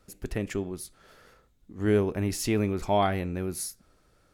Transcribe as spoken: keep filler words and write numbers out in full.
His potential was real and his ceiling was high, and there was